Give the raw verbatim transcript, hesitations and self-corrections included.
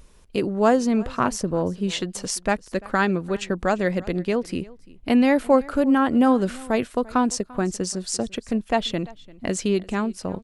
It was impossible he should suspect the crime of which her brother had been guilty, and therefore could not know the frightful consequences of such a confession as he had counselled.